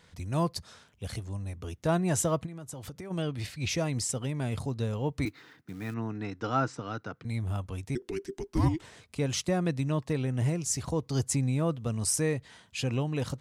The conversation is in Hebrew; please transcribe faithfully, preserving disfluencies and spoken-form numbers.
מדינות לכיוון בריטניה. שר הפנים הצרפתי אומר בפגישה עם שרים מהאיחוד האירופי, ממנו נעדרה שרת הפנים הבריטית, כי על שתי המדינות לנהל שיחות רציניות בנושא שלום לחטופים